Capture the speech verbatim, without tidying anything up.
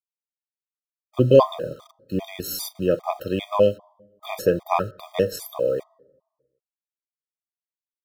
Subite diris mia patrino, sentante gestoj.